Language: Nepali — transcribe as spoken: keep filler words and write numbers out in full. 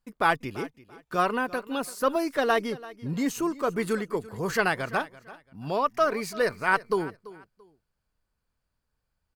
पार्टीले कर्नाटकमा सबैका लागि निशुल्क बिजुलीको घोषणा गर्दा म त रिसले रातो।